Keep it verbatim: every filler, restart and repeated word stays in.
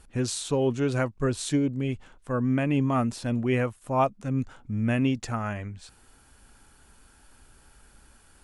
His soldiers have pursued me for many months, and we have fought them many times.